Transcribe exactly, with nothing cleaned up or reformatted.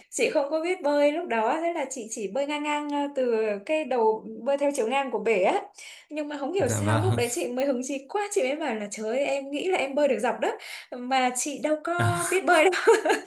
Chị không có biết bơi lúc đó, thế là chị chỉ bơi ngang ngang à, từ cái đầu, bơi theo chiều ngang của bể á. Nhưng mà không hiểu Dạ sao lúc vâng. đấy chị mới hứng chí quá, chị mới bảo là trời ơi, em nghĩ là em bơi được dọc đó, mà chị đâu có biết bơi đâu.